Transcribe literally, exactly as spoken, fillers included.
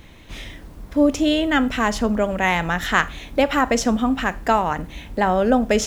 ผู้ที่นำพาชมโรงแรมอะค่ะได้พาไปชมห้องพักก่อนแล้วลงไป